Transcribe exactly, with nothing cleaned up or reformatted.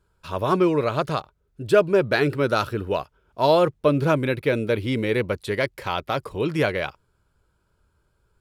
ہوا میں اڑ رہا تھا جب میں بینک میں داخل ہوا اور پندرہ منٹ کے اندر ہی میرے بچے کا کھاتہ کھول دیا گیا۔